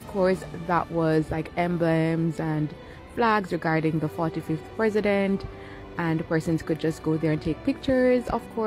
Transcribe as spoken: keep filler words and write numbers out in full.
Of course, that was like emblems and flags regarding the forty-fifth president, and persons could just go there and take pictures, of course.